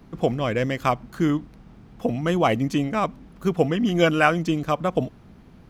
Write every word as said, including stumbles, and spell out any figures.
ผมหน่อยได้ไหมครับคือผมไม่ไหวจริงๆครับคือผมไม่มีเงินแล้วจริงๆครับถ้าผม